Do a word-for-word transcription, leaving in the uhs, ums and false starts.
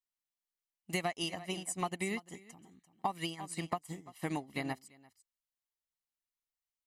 Det var Edvin som hade bjudit dit honom, av ren sympati förmodligen efter